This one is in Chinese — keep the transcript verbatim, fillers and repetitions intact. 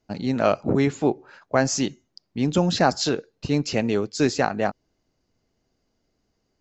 因而恢复关系。明中下治，听钱流自下量。